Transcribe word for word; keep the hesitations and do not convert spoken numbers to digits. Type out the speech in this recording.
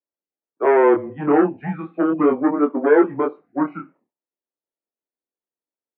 Um, you know, Jesus told the woman at the well, you must worship